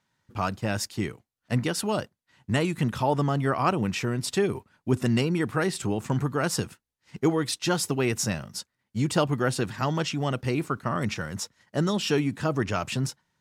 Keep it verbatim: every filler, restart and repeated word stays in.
Podcast queue. And guess what? Now you can call them on your auto insurance too with the Name Your Price tool from Progressive. It works just the way it sounds. You tell Progressive how much you want to pay for car insurance, and they'll show you coverage options